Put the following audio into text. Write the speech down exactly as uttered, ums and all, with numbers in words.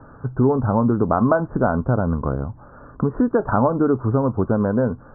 들어온 당원들도 만만치가 않다라는 거예요. 그럼 실제 당원들의 구성을 보자면은